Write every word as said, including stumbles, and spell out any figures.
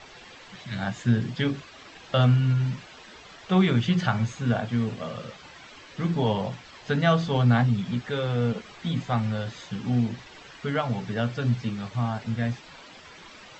啊，是就嗯都有去尝试啊，就呃如果真要说哪里一个地方的食物会让我比较震惊的话，应该